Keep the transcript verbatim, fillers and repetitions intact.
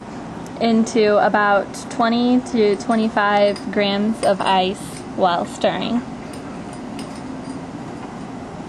into about twenty to twenty-five grams of ice while stirring.